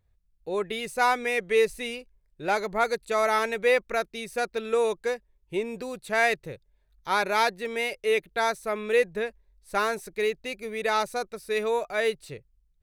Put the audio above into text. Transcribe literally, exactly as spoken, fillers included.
ओडिशामे बेसी, लगभग चौरानबे प्रतिशत लोक हिन्दू छथि आ राज्यमे एक टा समृद्ध सांस्कृतिक विरासत सेहो अछि।